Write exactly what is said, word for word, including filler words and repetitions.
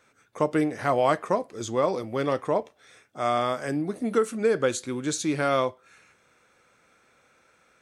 cropping, how I crop as well, and when I crop. Uh, and we can go from there, basically. We'll just see how